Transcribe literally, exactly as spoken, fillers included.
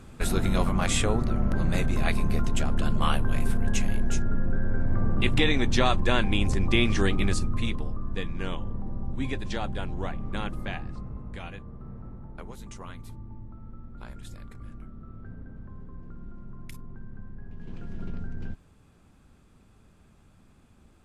I was looking over my shoulder. Well, maybe I can get the job done my way for a change. If getting the job done means endangering innocent people, then no. We get the job done right, not fast. Got it? I wasn't trying to. I understand, Commander.